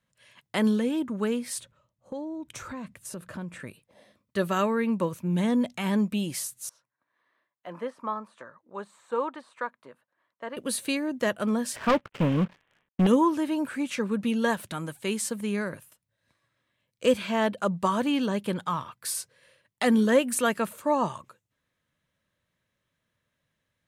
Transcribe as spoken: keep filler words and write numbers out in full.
and laid waste whole tracts of country, devouring both men and beasts. And this monster was so destructive that it was feared that unless help came, no living creature would be left on the face of the earth. It had a body like an ox and legs like a frog.